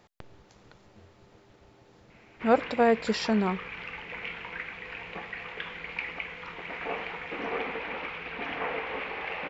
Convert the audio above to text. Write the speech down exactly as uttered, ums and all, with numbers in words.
мертвая тишина